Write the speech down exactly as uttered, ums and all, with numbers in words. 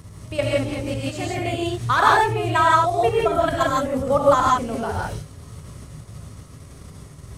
కిషన్ రెడ్డి అరవై వేల తొమ్మిది వందల నలభై ఓట్ల ఆశీనున్నారు.